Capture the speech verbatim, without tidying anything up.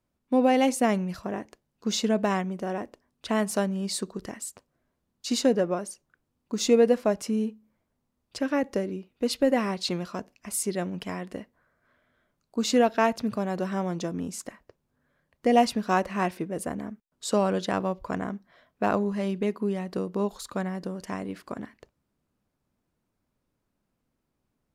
موبایلش زنگ می‌خورد. گوشی را برمی‌دارد. چند ثانیه‌ای سکوت است. چی شده باز؟ گوشیو بده فاتی. چقدر داری؟ بهش بده هر چی می‌خواد. اسیرمون کرده. گوشی را قطع می‌کند و همانجا می‌ایستد. دلش می‌خواهد حرفی بزنم، سوالو جواب کنم و او هی بگوید و بغض کند و تعریف کند.